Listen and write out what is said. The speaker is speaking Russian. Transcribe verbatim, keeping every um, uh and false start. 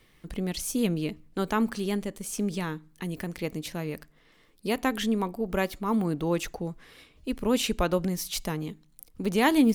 например, семьи, но там клиент — это семья, а не конкретный человек. Я также не могу убрать маму и дочку и прочие подобные сочетания. В идеале они